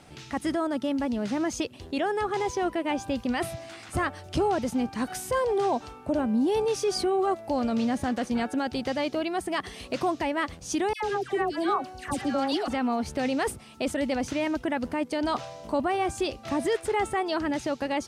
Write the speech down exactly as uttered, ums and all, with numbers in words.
活動の現場にお邪魔し、いろんなお話をお伺いしていきます。さあ今日はですね、たくさんのこれは三重西小学校の皆さんたちに集まっていただいておりますが、え今回は城山クラブの活動にお邪魔をしております。えそれでは城山クラブ会長の小林和貫さんにお話をお伺いし